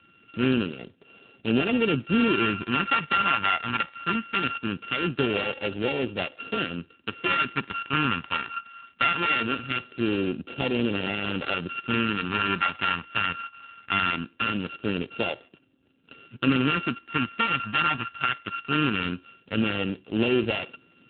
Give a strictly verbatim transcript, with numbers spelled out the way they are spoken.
Anyway. And what I'm going to do is, once I've done all that, I'm going to pre-finish the entire door as well as that trim before I put the screen in place. That way I won't have to cut in and around all the screen and worry about getting finished um, on the screen itself. And then once it's pre-finished, then I'll just pack the screen in and then load that